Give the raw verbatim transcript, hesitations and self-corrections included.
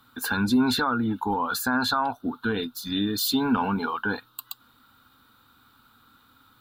曾经效力过三商虎队及兴农牛队。